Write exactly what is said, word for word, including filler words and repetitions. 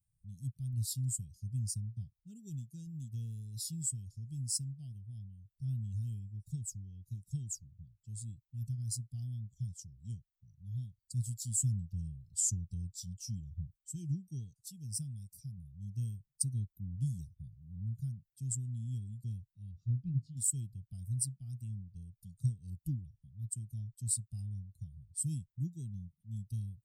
你一般的薪水合并申报。那如果你跟你的薪水合并申报的话呢，当然你还有一个扣除额可以扣除，就是那大概是八万块左右，然后再去计算你的所得集聚了。所以如果基本上来看啊，你的这个股利啊，我们看就是说你有一个呃合并计税的 百分之八点五 的抵扣额度了，那最高就是八万块。所以如果你你的